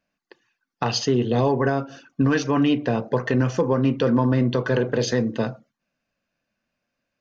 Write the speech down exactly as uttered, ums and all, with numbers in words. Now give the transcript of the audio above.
Así, la obra no es bonita porque no fue bonito el momento que representa.